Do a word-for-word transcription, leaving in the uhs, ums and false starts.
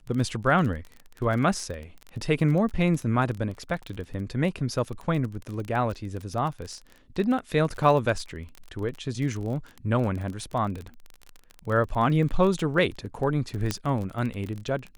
But Mister Brownrigg, who I must say had taken more pains than might have been expected of him to make himself acquainted with the legalities of his office, did not fail to call a vestry, to which, as usual, no one had responded. Whereupon he imposed a rate according to his own unaided judgment.